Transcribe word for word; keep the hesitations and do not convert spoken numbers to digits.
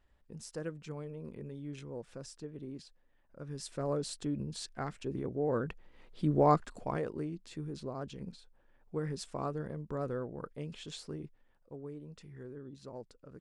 instead of joining in the usual festivities of his fellow students after the award, he walked quietly to his lodgings, where his father and brother were anxiously awaiting to hear the result of the